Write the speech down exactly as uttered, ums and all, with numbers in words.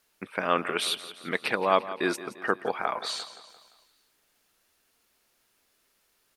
Foundress McKillop is the Purple House.